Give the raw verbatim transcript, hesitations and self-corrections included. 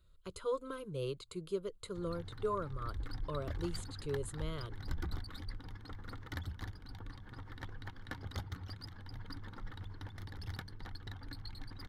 I told my maid to give it to Lord Dorimont, or at least to his man.